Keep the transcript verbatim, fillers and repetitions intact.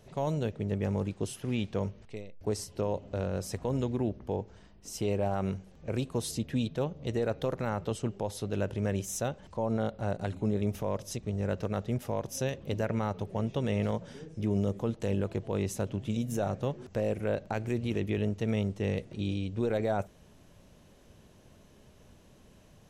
Secondo, e quindi abbiamo ricostruito che questo eh, secondo gruppo si era ricostituito ed era tornato sul posto della prima rissa con eh, alcuni rinforzi, quindi era tornato in forze ed armato quantomeno di un coltello che poi è stato utilizzato per aggredire violentemente i due ragazzi.